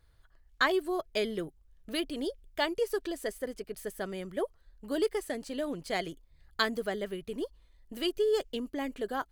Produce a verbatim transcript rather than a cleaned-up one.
IOL లు, వీటిని కంటిశుక్ల శస్త్రచికిత్స సమయంలో గుళిక సంచిలో ఉంచాలి, అందువల్ల వీటిని ద్వితీయ ఇంప్లాంట్లుగా